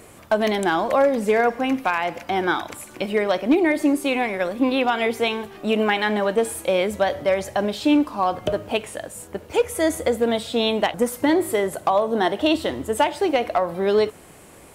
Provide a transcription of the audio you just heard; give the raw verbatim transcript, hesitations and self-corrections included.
of an ml or zero point five milliliters. If you're like a new nursing student, you're thinking about nursing, you might not know what this is, but there's a machine called the Pyxis. The Pyxis is the machine that dispenses all of the medications. It's actually like a really